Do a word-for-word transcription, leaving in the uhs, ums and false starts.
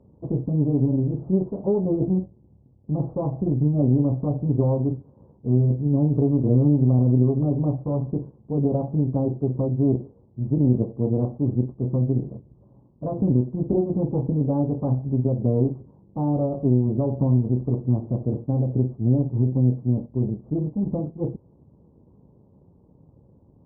a questão envolvendo justiça ou mesmo uma sortezinha ali, uma sorte em jogos, eh, não um prêmio grande, maravilhoso, mas uma sorte poderá pintar esse pessoal de, de liga, poderá surgir para o pessoal de liga. Para quem busca emprego, tem oportunidade a partir do dia dez para os autônomos e os profissionais que oferecem crescimento, reconhecimento positivo, contanto que você